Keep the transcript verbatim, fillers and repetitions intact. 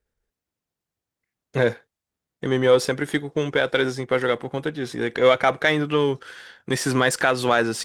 É. M M O eu sempre fico com um pé atrás assim pra jogar por conta disso. Eu acabo caindo no- nesses mais casuais assim.